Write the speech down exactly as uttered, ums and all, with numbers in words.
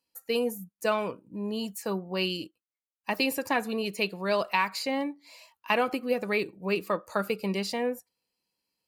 things don't need to wait. I think sometimes we need to take real action. I don't think we have to wait, wait for perfect conditions.